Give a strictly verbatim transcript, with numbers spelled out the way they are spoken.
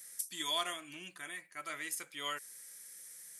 Piora nunca, né? Cada vez tá pior.